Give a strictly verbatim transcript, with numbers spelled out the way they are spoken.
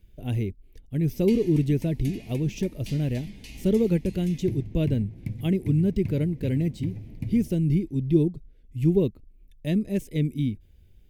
आहे आणि सौर ऊर्जेसाठी आवश्यक असणाऱ्या सर्व घटकांचे उत्पादन आणि उन्नतीकरण करण्याची ही संधी उद्योग, युवक, एमएसएमई